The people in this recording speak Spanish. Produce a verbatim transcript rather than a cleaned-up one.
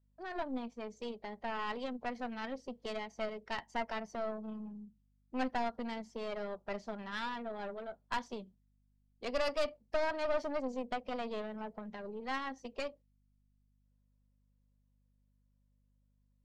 No los necesita. Hasta alguien personal, si quiere hacer ca- sacarse un, un estado financiero personal o algo lo- así. Yo creo que todo negocio necesita que le lleven la contabilidad, así que